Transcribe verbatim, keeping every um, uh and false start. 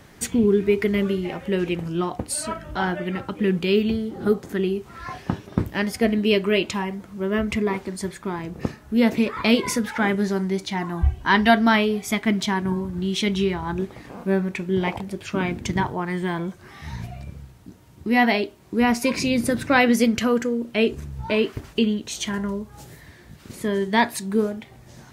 School, we're gonna be uploading lots. Uh, we're gonna upload daily, hopefully, and it's gonna be a great time. Remember to like and subscribe. We have hit eight subscribers on this channel and on my second channel, Nisha Jial. Remember to like and subscribe to that one as well. We have eight. We have sixteen subscribers in total. Eight, eight in each channel. So that's good.